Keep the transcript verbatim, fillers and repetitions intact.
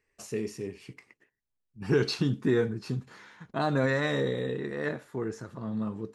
Sei, sei. Fica- Eu te entendo, te entendo. Ah, não, é, é força falar, mano, vou